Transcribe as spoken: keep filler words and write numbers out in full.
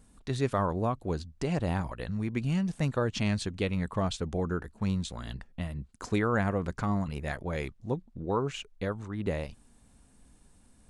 as if our luck was dead out, and we began to think our chance of getting across the border to Queensland and clear out of the colony that way looked worse every day.